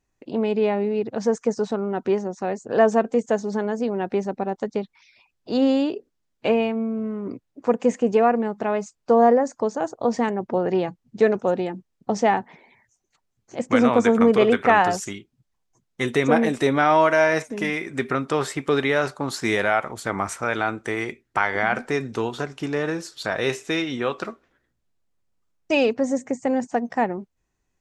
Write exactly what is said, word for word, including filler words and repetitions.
y me iría a vivir. O sea, es que esto es solo una pieza, ¿sabes? Las artistas usan así una pieza para taller. Y em, porque es que llevarme otra vez todas las cosas, o sea, no podría, yo no podría. O sea, es que son Bueno, de cosas muy pronto, de pronto delicadas. sí. El tema, Son, el tema ahora es sí. que de pronto sí podrías considerar, o sea, más adelante, Ujú. pagarte dos alquileres, o sea, este y otro. Sí, pues es que este no es tan caro.